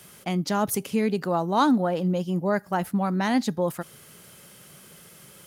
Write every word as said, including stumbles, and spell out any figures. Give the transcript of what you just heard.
and job security go a long way in making work life more manageable for